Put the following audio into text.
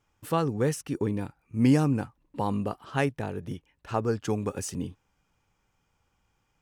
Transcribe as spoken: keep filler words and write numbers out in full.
ꯏꯝꯐꯥꯜ ꯋꯦꯁꯀꯤ ꯑꯣꯏꯅ ꯃꯤꯌꯥꯝꯅ ꯄꯥꯝꯕ ꯍꯥꯏ ꯇꯥꯔꯗꯤ ꯊꯥꯕꯜ ꯆꯣꯡꯕ ꯑꯁꯤꯅꯤ꯫